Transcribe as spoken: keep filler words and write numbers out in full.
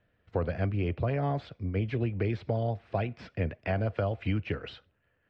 For the N B A playoffs, Major League Baseball fights, and N F L futures.